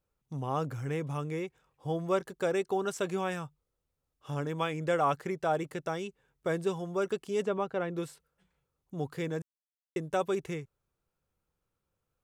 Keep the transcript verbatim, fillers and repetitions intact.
मां घणे भाङे होमवर्क करे कोन सघियो आहियां। हाणे मां ईंदड़ आख़िरी तारीख़ ताईं पंहिंजो होमवर्क कीअं जमा कराईंदुसि? मूंखे इन जी चिंता पई थिए।